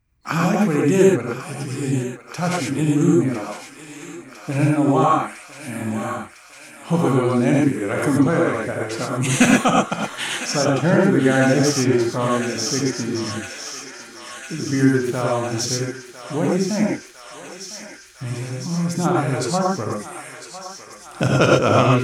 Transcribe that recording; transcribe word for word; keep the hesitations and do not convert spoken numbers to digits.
I liked what he did, but it didn't touch me, it didn't move me at all. And I didn't know why. And uh, hopefully it wasn't amputated. I couldn't play it like that or something. So I turned to the guy next to me, who was probably in his sixties, his bearded fellow, and I said, "What do you think?" And he said, "Well, it's not, I had his heart broken."